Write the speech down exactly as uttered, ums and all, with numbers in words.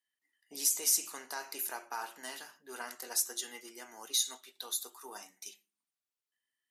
Gli stessi contatti fra partner durante la stagione degli amori sono piuttosto cruenti.